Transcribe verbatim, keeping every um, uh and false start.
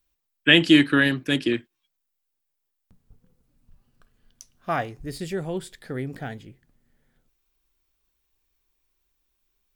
Thank you, Kareem. Thank you. Hi, this is your host, Kareem Kanji.